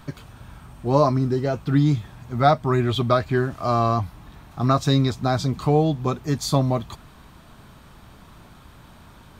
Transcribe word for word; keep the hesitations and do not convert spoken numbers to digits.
Well, I mean, they got three evaporators back here. Uh, I'm not saying it's nice and cold, but it's somewhat cold.